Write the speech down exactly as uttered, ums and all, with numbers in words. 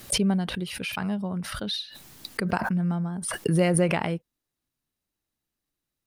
Thema natürlich für schwangere und frisch gebackene Mamas sehr, sehr geeignet.